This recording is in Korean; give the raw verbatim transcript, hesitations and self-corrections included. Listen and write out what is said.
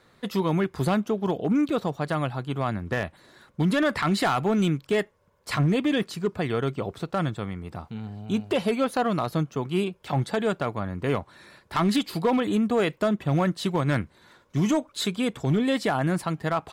주검을 부산 쪽으로 옮겨서 화장을 하기로 하는데 문제는 당시 아버님께 장례비를 지급할 여력이 없었다는 점입니다. 음. 이때 해결사로 나선 쪽이 경찰이었다고 하는데요. 당시 주검을 인도했던 병원 직원은 유족 측이 돈을 내지 않은 상태라